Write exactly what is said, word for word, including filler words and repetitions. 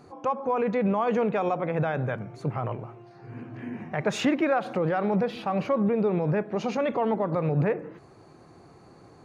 Top কোয়ালিটির নয় জনকে আল্লাহ পাকে হেদায়েত দেন। সুবহানাল্লাহ। একটা শিরকি রাষ্ট্র যার মধ্যে সাংসদবৃন্দর মধ্যে প্রশাসনিক কর্মকর্তার মধ্যে